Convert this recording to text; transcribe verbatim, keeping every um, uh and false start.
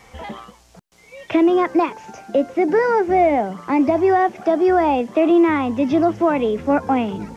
Coming up next, it's the Boomavoo on W F W A thirty-nine Digital forty, Fort Wayne.